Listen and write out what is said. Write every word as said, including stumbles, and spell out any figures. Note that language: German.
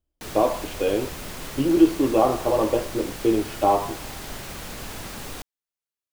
darzustellen. Wie würdest du sagen, kann man am besten mit dem Training starten?